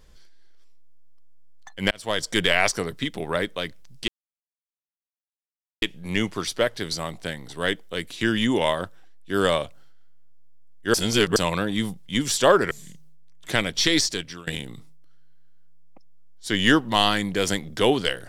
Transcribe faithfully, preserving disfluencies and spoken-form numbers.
And that's why it's good to ask other people, right? Like, get, get new perspectives on things, right? Like, here you are, you're a you're a business owner, you've you've started, a, kind of chased a dream, so your mind doesn't go there.